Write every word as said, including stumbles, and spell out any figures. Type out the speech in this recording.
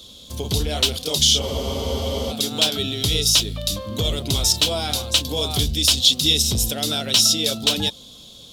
Популярных ток-шоу прибавили весе. Город Москва, год две тысячи десятый, страна Россия, планета.